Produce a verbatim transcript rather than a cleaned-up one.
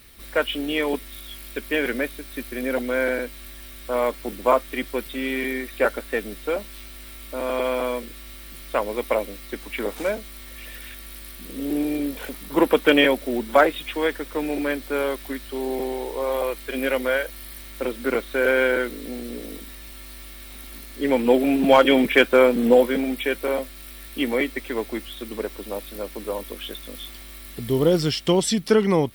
Така че ние от септември месец си тренираме а, по два-три пъти всяка седмица. А, само за празник се почивахме. Групата ни е около двайсет човека към момента, които а, тренираме. Разбира се, има много млади момчета, нови момчета. Има и такива, които са добре познати на футболната общественост. Добре, защо си тръгнал